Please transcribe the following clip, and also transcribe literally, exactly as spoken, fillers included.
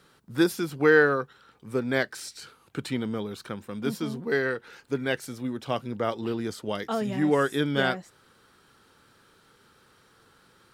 this is where the next Patina Millers come from. This mm-hmm. is where the next is we were talking about Lillias White. Oh, yes. You are in that... Yes.